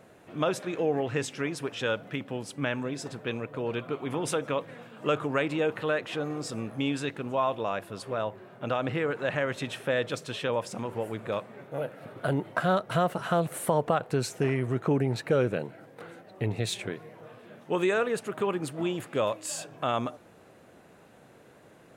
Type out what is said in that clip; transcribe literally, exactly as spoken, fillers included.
Mostly oral histories, which are people's memories that have been recorded, but we've also got local radio collections and music and wildlife as well. And I'm here at the Heritage Fair just to show off some of what we've got. Right. And how how how far back does the recordings go then in history? Well, the earliest recordings we've got um,